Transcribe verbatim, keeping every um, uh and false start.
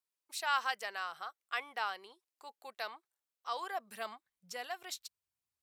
अंशाः जनाः अण्डानि, कुक्कुटम्, औरभ्रं, जलवृश्चिकम्